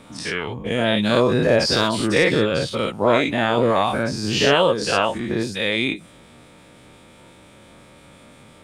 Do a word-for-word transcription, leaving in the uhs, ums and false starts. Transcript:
Ew. Yeah, I know that sounds ridiculous, but right now our offense is a shell itself to this day.